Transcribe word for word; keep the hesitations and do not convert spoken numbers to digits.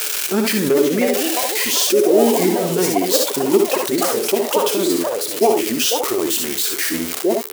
Don't you know me? She stood all in amaze and looked at me from top to toe. Why, you surprise me, said she. What